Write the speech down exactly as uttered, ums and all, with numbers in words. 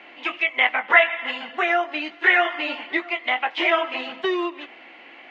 You can never break me, will me, thrill me. You can never kill me, do me.